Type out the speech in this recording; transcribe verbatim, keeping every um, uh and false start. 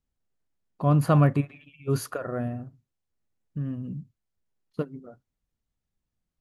कौन सा material use कर रहे हैं। हम्म। सही बात।